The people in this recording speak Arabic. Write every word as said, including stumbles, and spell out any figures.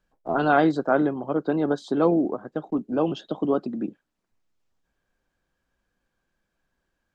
انا عايز اتعلم مهارة تانية، بس لو هتاخد لو مش هتاخد وقت كبير.